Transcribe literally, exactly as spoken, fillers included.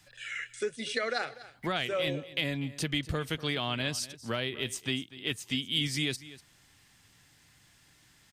since he showed up. Right, so, and and to be perfectly honest, right, it's the it's the easiest